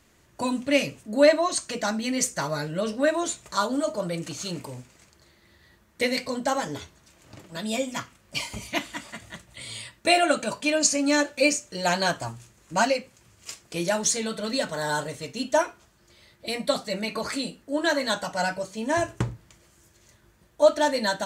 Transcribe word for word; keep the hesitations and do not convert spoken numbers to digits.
Compré huevos que también estaban, los huevos a uno con veinticinco. Te descontaban nada, una mierda. Pero lo que os quiero enseñar es la nata, ¿vale? Que ya usé el otro día para la recetita. Entonces me cogí una de nata para cocinar, otra de nata